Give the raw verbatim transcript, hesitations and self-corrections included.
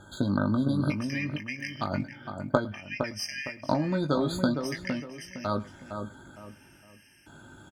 femur, meaning, meaning, meaning odd, odd. By, by, by only those things out, out, out.